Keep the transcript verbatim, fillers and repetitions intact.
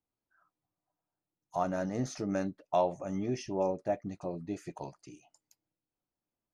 On an instrument of unusual technical difficulty.